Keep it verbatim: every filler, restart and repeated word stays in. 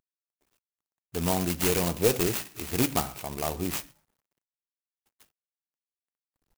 De man dy't hjir oan it wurd is, is Rypma fan Blauhûs.